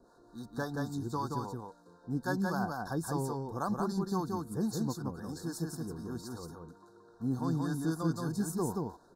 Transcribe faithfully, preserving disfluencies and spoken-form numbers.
いっかいに柔道場、にかいには体操、トランポリン競技全種目の練習設備を有しており、日本有数の充実度を